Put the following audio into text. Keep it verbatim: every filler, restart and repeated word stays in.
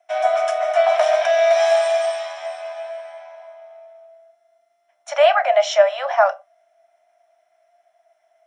Today we're going to show you how